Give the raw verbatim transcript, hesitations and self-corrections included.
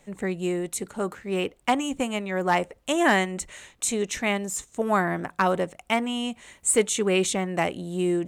for you to co-create anything in your life and to transform out of any situation that you